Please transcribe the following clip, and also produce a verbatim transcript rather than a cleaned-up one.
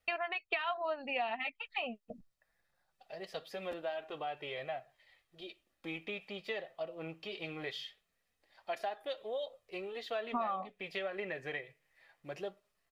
कि उन्होंने क्या बोल दिया है कि नहीं। अरे सबसे मजेदार तो बात ये है ना कि पीटी टीचर और उनकी इंग्लिश, और साथ में वो इंग्लिश वाली मैम हाँ की पीछे वाली नजरें, मतलब